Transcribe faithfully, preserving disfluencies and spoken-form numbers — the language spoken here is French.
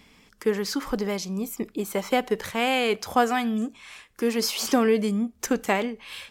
que je souffre de vaginisme et ça fait à peu près trois ans et demi que je suis dans le déni total.